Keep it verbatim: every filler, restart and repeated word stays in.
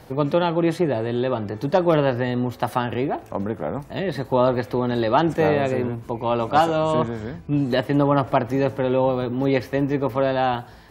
Te cuento una curiosidad del Levante. ¿Tú te acuerdas de Mustafa Enriga? Hombre, claro. ¿Eh? Ese jugador que estuvo en el Levante, claro, sí. un poco alocado, sí, sí, sí. haciendo buenos partidos, pero luego muy excéntrico fuera de la,